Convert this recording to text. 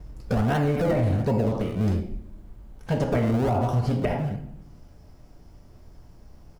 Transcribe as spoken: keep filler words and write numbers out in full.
ก่อนหน้านี้ก็ยังเห็นตัวปกติดีถ้าจะไปรู้ว่าเขาคิดแบบนั้น